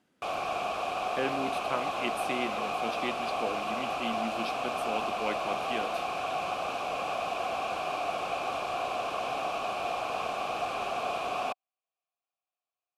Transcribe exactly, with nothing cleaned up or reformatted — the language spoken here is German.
Helmut tankt E zehn und versteht nicht, warum Dimitri diese Spritsorte boykottiert.